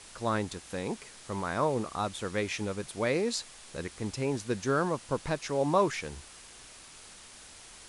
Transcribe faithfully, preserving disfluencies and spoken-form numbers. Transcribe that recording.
inclined to think, from my own observation of its ways, that it contains the germ of perpetual motion.